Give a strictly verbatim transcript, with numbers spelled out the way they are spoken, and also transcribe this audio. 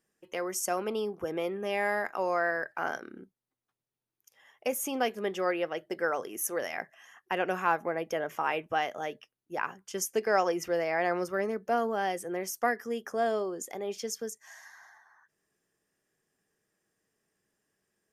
There were so many women there, or, um it seemed like the majority of, like, the girlies were there. I don't know how everyone identified, but, like, yeah, just the girlies were there, and everyone was wearing their boas and their sparkly clothes, and it just was